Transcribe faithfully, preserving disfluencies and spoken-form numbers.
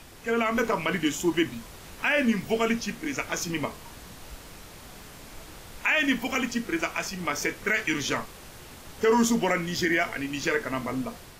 Quelle est la mettre Mali de sauver bi? Aïe ni vocalité président Assimima. Aïe ni vocalité président Assimima, c'est très urgent. Terrorisme pour le Nigeria et le Nigeria Kanambala.